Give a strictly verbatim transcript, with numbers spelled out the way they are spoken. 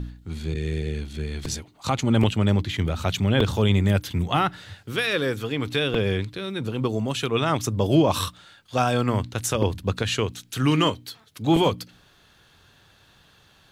וזהו, אחת שמונה אפס אפס שמונה תשע אחת שמונה לכל ענייני התנועה, ולדברים יותר, דברים ברומו של עולם, קצת ברוח, רעיונות, הצעות, בקשות, תלונות, תגובות.